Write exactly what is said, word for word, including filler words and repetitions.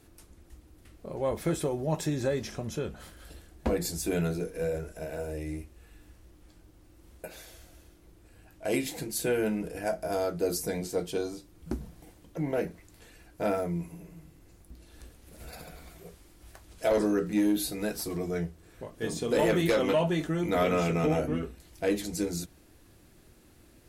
Oh, well, first of all, what is age concern? Age concern is a, a, a age concern uh, does things such as make um, elder abuse and that sort of thing. What, it's a lobby, a lobby group? No, no, no, no. Group? Age concern is